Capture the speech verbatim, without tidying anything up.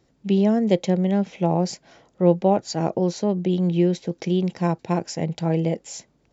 beyond the terminal floors robots are also being used to clean car parks and toilets